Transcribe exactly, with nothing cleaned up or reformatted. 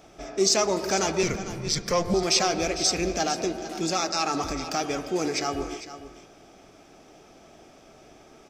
in shagon kana biyar jika goma sha biyar ishirin talatin to za a ƙara maka jika biyar kowane shago.